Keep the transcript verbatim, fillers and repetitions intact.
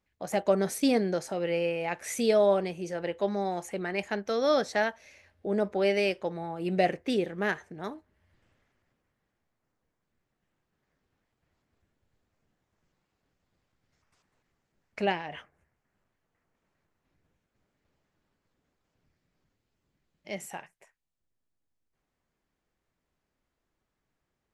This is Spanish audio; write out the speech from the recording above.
O sea, conociendo sobre acciones y sobre cómo se manejan todo, ya uno puede como invertir más, ¿no? Claro, exacto.